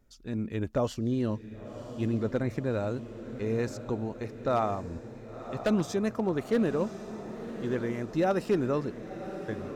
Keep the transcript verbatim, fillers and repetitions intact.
en, en Estados Unidos y en Inglaterra en general es como esta, estas nociones como de género y de la identidad de género, de, de,